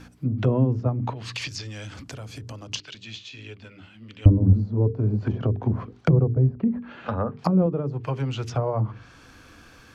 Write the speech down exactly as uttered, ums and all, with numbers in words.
Do zamku w Kwidzynie trafi ponad czterdzieści jeden milionów złotych ze środków europejskich, Aha. ale od razu powiem, że cała